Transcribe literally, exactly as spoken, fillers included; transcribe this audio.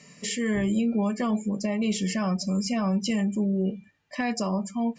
是英国政府在历史上曾向建筑物开凿窗户。